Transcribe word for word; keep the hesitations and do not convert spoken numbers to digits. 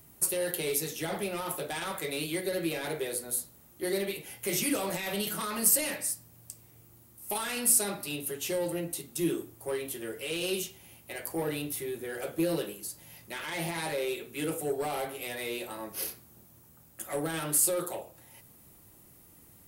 staircases, jumping off the balcony, you're going to be out of business. You're going to be, because you don't have any common sense. Find something for children to do according to their age and according to their abilities. Now, I had a beautiful rug and a, um, a round circle.